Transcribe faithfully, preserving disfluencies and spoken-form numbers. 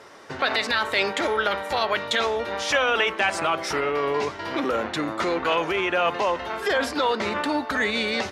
But there's nothing to look forward to. Surely that's not true. Learn to cook or read a book. There's no need to grieve.